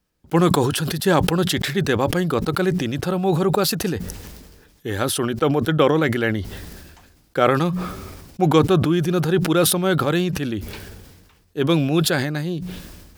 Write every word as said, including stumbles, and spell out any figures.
ଆପଣ କହୁଛନ୍ତି ଯେ ଆପଣ ଚିଠିଟି ଦେବା ପାଇଁ ଗତକାଲି ତିନି ଥର ମୋ ଘରକୁ ଆସିଥିଲେ? ଏହା ଶୁଣି ତ ମୋତେ ଡର ଲାଗିଲାଣି, କାରଣ ମୁଁ ଗତ ଦୁଇ ଦିନ ଧରି ପୂରା ସମୟ ଘରେ ହିଁ ଥିଲି, ଏବଂ ମୁଁ ଚାହେଁ ନାହିଁ